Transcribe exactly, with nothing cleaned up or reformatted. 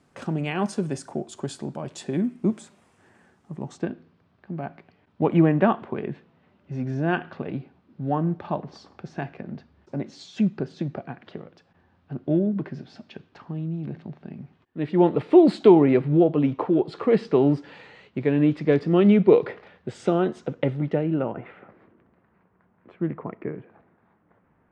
coming out of this quartz crystal by two. Oops, I've lost it. Come back. What you end up with is exactly one pulse per second, and it's super, super accurate, and all because of such a tiny little thing. And if you want the full story of wobbly quartz crystals, you're going to need to go to my new book, The Science of Everyday Life. It's really quite good.